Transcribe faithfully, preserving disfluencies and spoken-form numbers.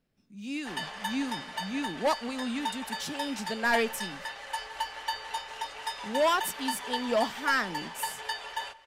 You, you, you, what will you do to change the narrative? What is in your hands?